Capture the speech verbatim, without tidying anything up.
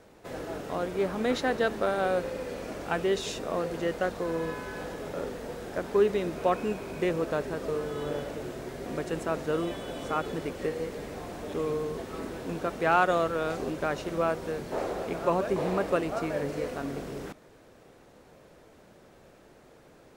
और ये हमेशा जब आदेश और विजेता को का कोई भी इम्पोर्टेंट डे होता था तो बच्चन साहब ज़रूर साथ में दिखते थे। तो उनका प्यार और उनका आशीर्वाद एक बहुत ही हिम्मत वाली चीज़ रही है फैमिली के लिए।